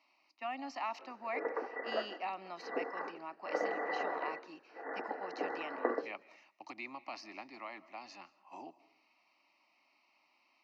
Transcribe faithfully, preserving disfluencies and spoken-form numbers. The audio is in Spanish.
Join us after work y um, nos va a continuar con la celebración aquí de ocho de la noche. Yeah. Poco día más adelante, Royal Plaza. Oh.